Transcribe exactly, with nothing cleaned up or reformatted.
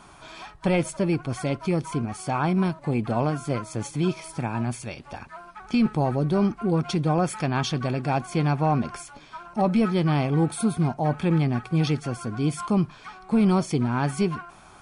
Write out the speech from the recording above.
predstavi posetiocima sajma koji dolaze sa svih strana sveta. Tim povodom, uoči dolaska naše delegacije na Vomex, objavljena je luksuzno opremljena knjižica sa diskom koji nosi naziv